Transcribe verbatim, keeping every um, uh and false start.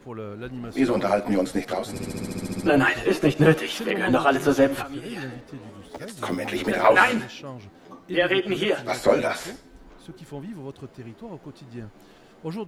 Wieso unterhalten wir uns nicht draußen? Nein, nein, ist nicht nötig. Wir gehören doch alle zur selben Familie. Jetzt komm endlich mit raus. Nein! Wir reden hier. Was soll das?